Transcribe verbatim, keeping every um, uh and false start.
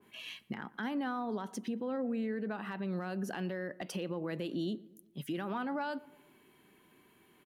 Now, I know lots of people are weird about having rugs under a table where they eat. If you don't want a rug,